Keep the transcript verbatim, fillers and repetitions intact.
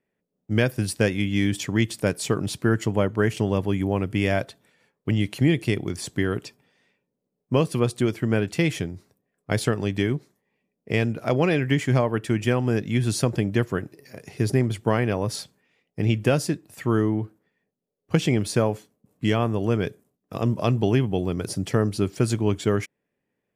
methods that you use to reach that certain spiritual vibrational level you want to be at when you communicate with spirit. Most of us do it through meditation. I certainly do. And I want to introduce you, however, to a gentleman that uses something different. His name is Brian Ellis, and he does it through pushing himself beyond the limit, un- unbelievable limits in terms of physical exertion.